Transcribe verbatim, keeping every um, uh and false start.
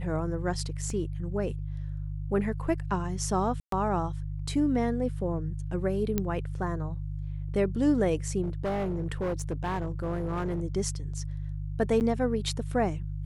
her on the rustic seat and wait, when her quick eye saw far off two manly forms arrayed in white flannel. Their blue legs seemed bearing them towards the battle going on in the distance, but they never reached the fray.